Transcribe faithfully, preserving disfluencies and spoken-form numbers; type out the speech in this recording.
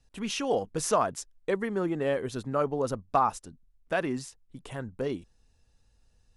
To be sure, besides, every millionaire is as noble as a bastard. That is, he can be.